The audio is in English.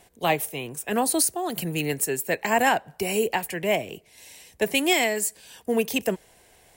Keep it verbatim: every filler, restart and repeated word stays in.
life things and also small inconveniences that add up day after day. The thing is, when we keep them